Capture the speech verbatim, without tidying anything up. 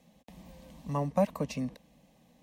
Ma un parco ci